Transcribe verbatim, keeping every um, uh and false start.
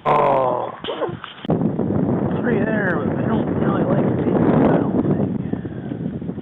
Oh, three there, but they don't really like me, I don't think.